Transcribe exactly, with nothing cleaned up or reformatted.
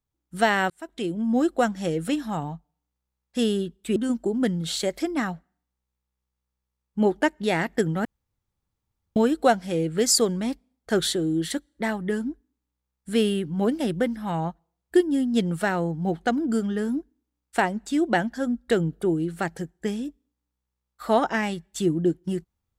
và phát triển mối quan hệ với họ, thì chuyện đương của mình sẽ thế nào? Một tác giả từng nói, mối quan hệ với soulmate thật sự rất đau đớn, vì mỗi ngày bên họ cứ như nhìn vào một tấm gương lớn, phản chiếu bản thân trần trụi và thực tế. Khó ai chịu được như